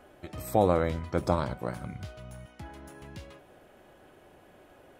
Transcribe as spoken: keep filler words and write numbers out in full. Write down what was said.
following the diagram.